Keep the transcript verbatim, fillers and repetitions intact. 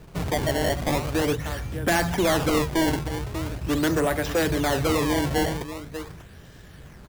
back to our Villa. Remember, like I said, in our Villa one,